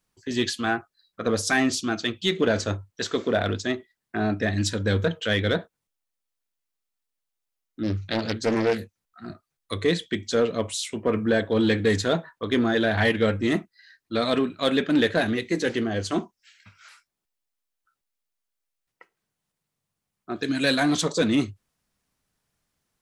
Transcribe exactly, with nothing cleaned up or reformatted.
फिजिक्समा अथवा साइन्समा चाहिँ के कुरा छ त्यसको कुराहरू चाहिँ त्यहाँ एन्सर देऊ त ट्राई गर एकजनाले okay picture of super black hole लेख्दै छ ओके म यसलाई हाइड गर्दिए ल अरु अरूले पनि लेख हामी एकैचोटीमा हेर्छौं तिमीहरुलाई लाग्न सक्छ नि